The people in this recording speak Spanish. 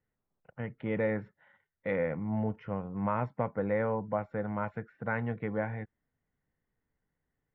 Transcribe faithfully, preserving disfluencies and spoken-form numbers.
Requieres eh, mucho más papeleo, va a ser más extraño que viajes.